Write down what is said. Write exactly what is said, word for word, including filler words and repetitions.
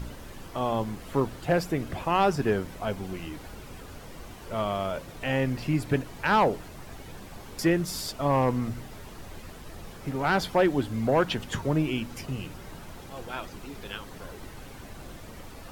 um, for testing positive, I believe. Uh, and he's been out since um, the last fight was March of twenty eighteen. Oh wow, so he's been out for